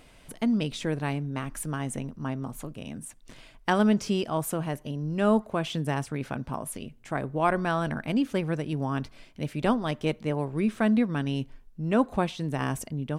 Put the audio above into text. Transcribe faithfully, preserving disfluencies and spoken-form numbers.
and make sure that I am maximizing my muscle gains. L M N T also has a no questions asked refund policy. Try watermelon or any flavor that you want, and if you don't like it, they will refund your money, no questions asked, and you don't